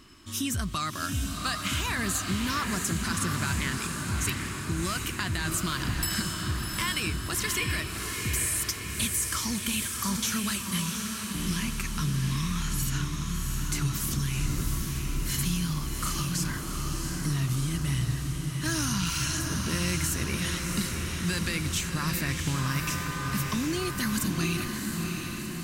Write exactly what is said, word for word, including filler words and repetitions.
He's a barber, but hair is not what's impressive about Andy. See, look at that smile. Andy, what's your secret? Psst, it's Colgate Ultra Whitening. Like a moth to a flame. Feel closer. La vie est belle. The big city. The big traffic, more like. If only there was a way to